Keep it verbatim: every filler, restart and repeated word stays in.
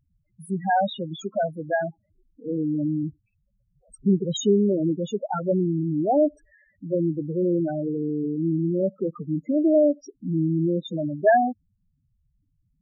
זיהה שבשוק העבודה נדרשים, נדרשות ארבע מיומנויות, ומדברים על מיומנויות קוגניטיביות, מיומנויות של המדע,